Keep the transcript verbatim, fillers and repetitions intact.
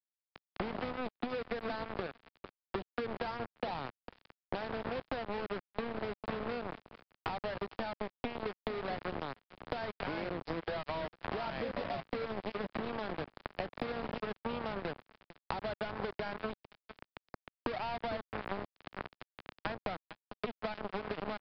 Wie bin ich hier gelandet? Ich bin dankbar. Meine Mutter wurde Synästhesie, aber ich habe viele Fehler gemacht. Gehen Sie darauf ein. Ja, bitte erzählen Sie es niemandem. Erzählen Sie es niemandem. Aber dann begann ich zu arbeiten und einfach, ich war im Grunde immer